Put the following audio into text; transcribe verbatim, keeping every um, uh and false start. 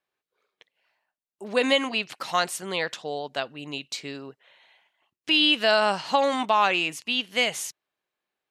women, we've constantly are told that we need to be the homebodies, be this,